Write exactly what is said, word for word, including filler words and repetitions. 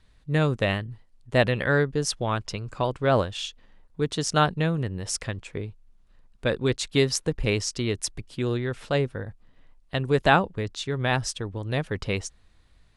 Know, then, that an herb is wanting called relish, which is not known in this country, but which gives the pasty its peculiar flavor, and without which your master will never taste.